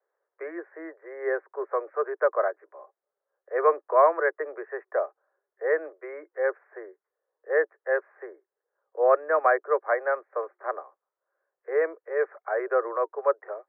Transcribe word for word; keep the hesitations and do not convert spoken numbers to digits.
ପିସିଜିଏସ୍ କୁ ସଂଶୋଧିତ କରାଯିବ ଏବଂ କମ୍ ରେଟିଂ ବିଶିଷ୍ଟ ଏନ୍ବିଏଫ୍ସି, ଏଚ୍ଏଫ୍ସି ଓ ଅନ୍ୟ ମାଇକ୍ରୋ ଫାଇନାନ୍ସ ସଂସ୍ଥାନ ଏମ୍ଏଫ୍ଆଇର ଋଣକୁ ମଧ୍ୟ